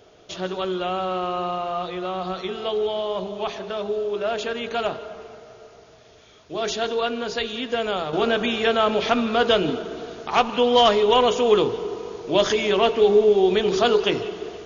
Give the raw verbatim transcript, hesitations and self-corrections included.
أشهد أن لا إله إلا الله وحده لا شريك له وأشهد أن سيدنا ونبينا محمدًا عبد الله ورسوله وخيرته من خلقه